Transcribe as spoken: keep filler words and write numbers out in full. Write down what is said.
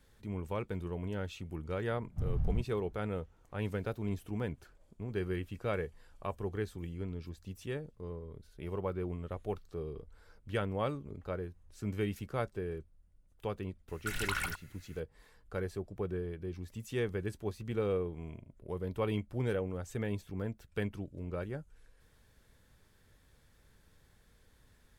Ultimul val pentru România și Bulgaria, Comisia Europeană a inventat un instrument, nu, de verificare a progresului în justiție. E vorba de un raport bianual în care sunt verificate toate procesele și instituțiile care se ocupă de, de justiție. Vedeți posibilă o eventuală impunere a unui asemenea instrument pentru Ungaria?